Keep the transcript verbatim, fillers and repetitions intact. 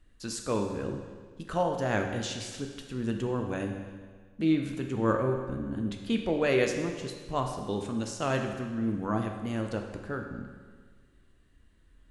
to Scoville, he called out as she slipped through the doorway. "Leave the door open, and keep away as much as possible from the side of the room where I have nailed up the curtain."